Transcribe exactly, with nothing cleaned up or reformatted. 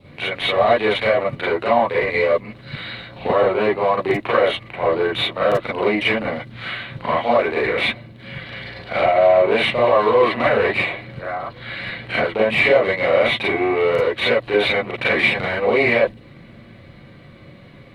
And so I just haven't uh, gone to any of them where they're going to be present, whether it's American Legion or, or what it is. Uh, this fellow, Rose Merrick, yeah. has been shoving us to uh, accept this invitation, and we had